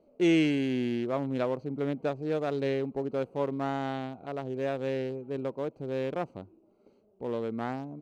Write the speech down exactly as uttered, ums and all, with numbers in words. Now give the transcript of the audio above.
Y vamos, mi labor simplemente ha sido darle un poquito de forma a las ideas de, del loco este de Rafa. Por lo demás,